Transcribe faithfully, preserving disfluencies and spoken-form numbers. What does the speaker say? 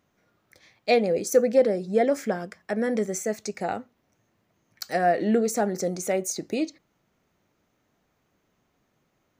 Anyway, so we get a yellow flag, and then there's a safety car. Uh, Lewis Hamilton decides to pit.